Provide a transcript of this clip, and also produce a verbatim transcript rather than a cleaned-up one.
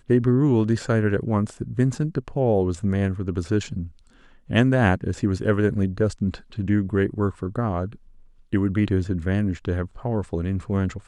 de Bérulle decided at once that Vincent de Paul was the man for the position, and that, as he was evidently destined to do great work for God, it would be to his advantage to have powerful and influential